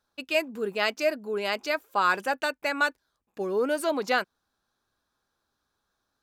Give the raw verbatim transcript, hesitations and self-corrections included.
अमेरिकेंत भुरग्यांचेर गुळयांचे फार जातात तें मात पळोव नजो म्हज्यान.